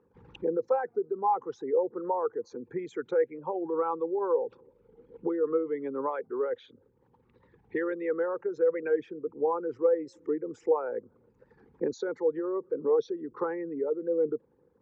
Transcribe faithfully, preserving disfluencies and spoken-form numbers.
In the fact that democracy, open markets, and peace are taking hold around the world, we are moving in the right direction. Here in the Americas, every nation but one has raised freedom's flag. In Central Europe and Russia, Ukraine, the other new independent